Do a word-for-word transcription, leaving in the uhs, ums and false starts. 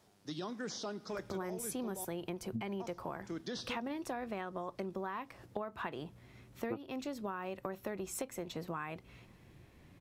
The younger son collected blend seamlessly into any decor. Cabinets are available in black or putty, thirty inches wide or thirty-six inches wide,